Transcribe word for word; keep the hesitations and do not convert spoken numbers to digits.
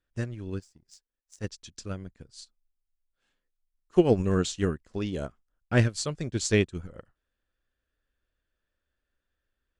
Then Ulysses said to Telemachus, "Call nurse Euryclea. I have something to say to her."